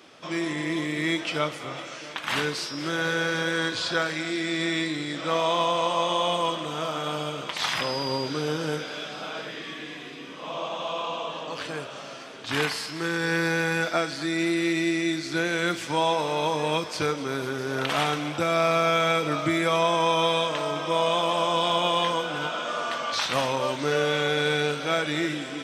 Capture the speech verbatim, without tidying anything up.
میکفن جسم شهیدان شامل آخه جسم عزیز فاطمه اندر بیابان شام غریب